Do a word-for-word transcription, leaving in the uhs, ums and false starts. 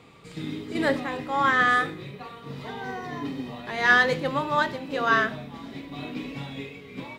邊度唱歌啊？係啊，你跳摸摸點跳啊？